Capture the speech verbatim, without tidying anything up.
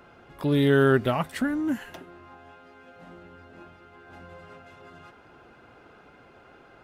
Nuclear doctrine?